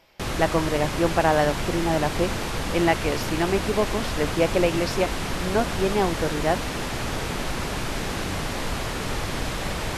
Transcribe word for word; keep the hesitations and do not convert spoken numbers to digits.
la Congregación para la Doctrina de la Fe, en la que, si no me equivoco, se decía que la Iglesia no tiene autoridad